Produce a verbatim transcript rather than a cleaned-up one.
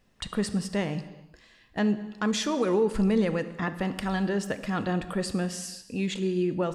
to Christmas Day. And I'm sure we're all familiar with advent calendars that count down to Christmas, usually well